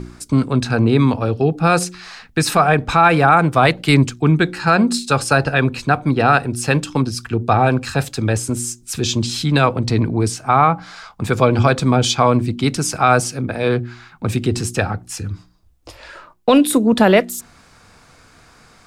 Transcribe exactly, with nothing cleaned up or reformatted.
Unternehmen Europas. Bis vor ein paar Jahren weitgehend unbekannt, doch seit einem knappen Jahr im Zentrum des globalen Kräftemessens zwischen China und den U S A. Und wir wollen heute mal schauen, wie geht es A S M L und wie geht es der Aktie. Und zu guter Letzt